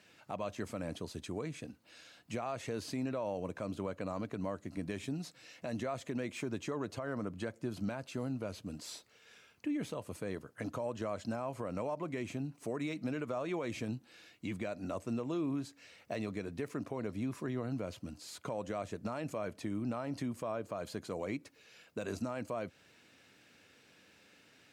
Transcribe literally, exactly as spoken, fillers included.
about your financial situation. Josh has seen it all when it comes to economic and market conditions, and Josh can make sure that your retirement objectives match your investments. Do yourself a favor and call Josh now for a no-obligation, forty-eight minute evaluation. You've got nothing to lose, and you'll get a different point of view for your investments. Call Josh at nine five two, nine two five, five six zero eight. That is nine five two